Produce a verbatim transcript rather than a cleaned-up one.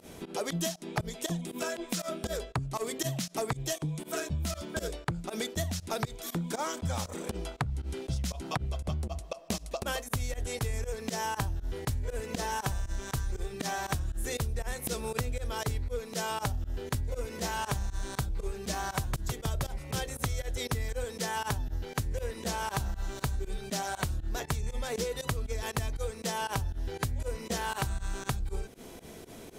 I will take, I will take fan from me. I will take, I will take fan from me. I will take, I will take conquer. Madisi ya dine runda, runda, runda. Sing dance so muringe maipunda, bunda, bunda. Chibaba madisi ya dine runda, runda, runda. Madiru mahedu kunge anakonda, kunda.